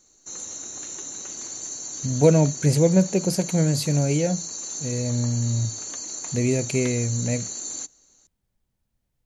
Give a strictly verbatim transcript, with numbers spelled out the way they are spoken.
Bueno, principalmente cosas que me mencionó ella, em, debido a que me